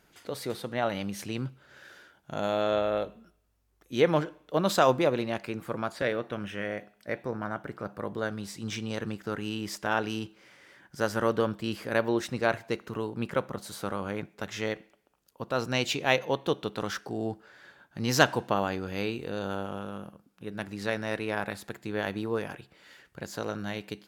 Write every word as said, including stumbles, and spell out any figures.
To si osobne ale nemyslím. Uh, je mož- ono sa objavili nejaké informácie aj o tom, že Apple má napríklad problémy s inžiniermi, ktorí stáli za zrodom tých revolučných architektúr mikroprocesorov. Hej. Takže otázne je, či aj o toto trošku nezakopávajú, hej, uh, jednak dizajnéri a respektíve aj vývojári. Predsa len, hej, keď